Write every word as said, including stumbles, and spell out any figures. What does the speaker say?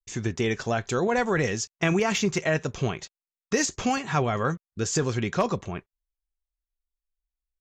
through the data collector or whatever it is, and we actually need to edit the point. This point, however, the Civil three D Cocoa point,